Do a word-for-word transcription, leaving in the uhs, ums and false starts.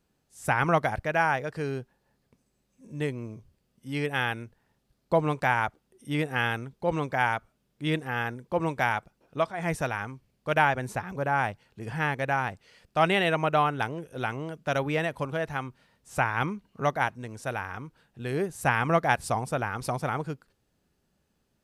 สามเรากาดก็ได้ก็คือหนึ่งยืนอ่านก้มลงกราบยืนอ่านก้มลงกราบยืนอ่านก้มลงกราบแล้วให้ให้สลามก็ได้เป็นสามก็ได้หรือห้าก็ได้ตอนนี้ในรอมฎอนหลังหลังตะเราะวีห์เนี่ยคนเขาจะทำสามรอกาตหนึ่งสลามหรือสามรอกาตสองสลามสองสลามก็คือ